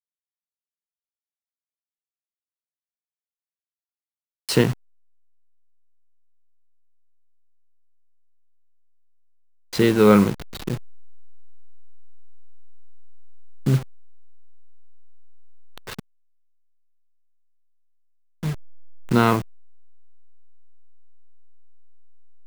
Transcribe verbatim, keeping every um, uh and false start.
Sí, sí, totalmente. Sí. Mm, nada.